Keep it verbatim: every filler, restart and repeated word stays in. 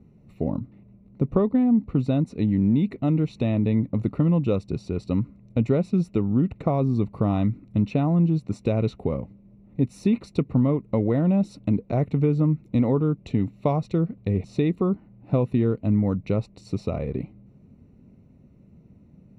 form. The program presents a unique understanding of the criminal justice system, addresses the root causes of crime, and challenges the status quo. It seeks to promote awareness and activism in order to foster a safer, healthier, and more just society.